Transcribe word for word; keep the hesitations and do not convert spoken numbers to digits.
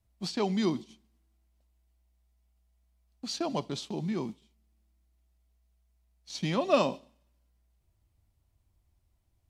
Você é humilde? Você é uma pessoa humilde? Sim ou não?